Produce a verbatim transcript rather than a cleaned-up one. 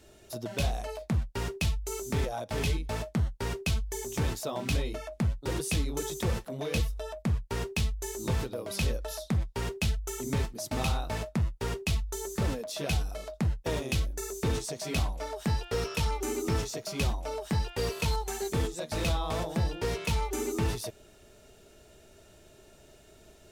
to the back, V I P, drinks on me. Let me see what you're twerking with. Look at those hips, you make me smile. Come here, child, and get your sexy on. Get your sexy on. Get your sexy on.